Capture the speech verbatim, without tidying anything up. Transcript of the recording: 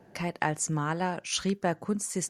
Als Maler schrieb er Kunsthistorien